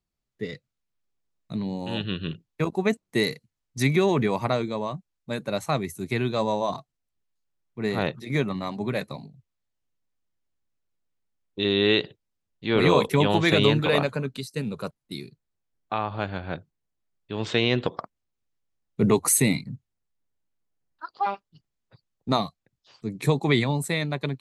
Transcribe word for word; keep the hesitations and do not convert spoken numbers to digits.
て、あのー、ひょうこべって授業料払う側、まあ、やったらサービス受ける側は、これ、はい、授業料何ぼぐらいだと思う？ええー、要は、ひょうこべがどんぐらい中抜きしてんのかっていう。ああ、はいはいはい。よんせんえんとか。ろくせんえん。なあ、ひょうこべよんせんえん中抜き